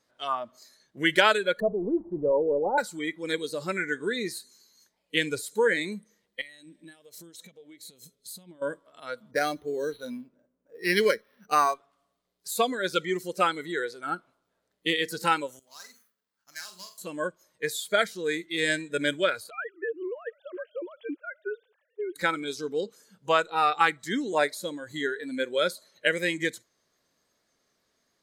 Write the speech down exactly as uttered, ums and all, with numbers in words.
Uh, we got it a couple weeks ago, or last week, when it was one hundred degrees in the spring, and now the first couple weeks of summer, uh, downpours. And anyway, uh, summer is a beautiful time of year, is it not? It's a time of life. I mean, I love summer, especially in the Midwest. I didn't like summer so much in Texas. It was kind of miserable. But uh, I do like summer here in the Midwest. Everything gets